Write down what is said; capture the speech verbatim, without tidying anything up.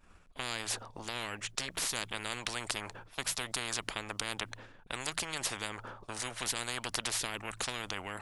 Eyes, large, deep-set, and unblinking, fixed their gaze upon the bandit, and looking into them, Lzouf was unable to decide what color they were.